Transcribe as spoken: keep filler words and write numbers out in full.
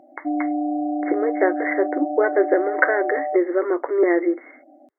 kimwe kyakashatu wabazamu nkaaga niziba makumi abiri.